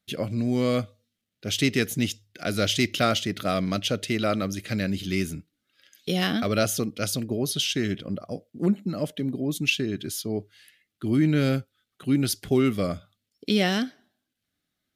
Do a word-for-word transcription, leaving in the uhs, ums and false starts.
ich auch nur, da steht jetzt nicht, also da steht klar, steht dran, Matcha-Teeladen, aber sie kann ja nicht lesen. Ja. Aber das ist so, das ist so ein großes Schild und auch, unten auf dem großen Schild ist so grüne, grünes Pulver. Ja.